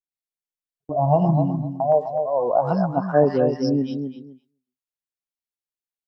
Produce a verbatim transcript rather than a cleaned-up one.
وأهم حاجة اه وأهم حاجة يا زميلي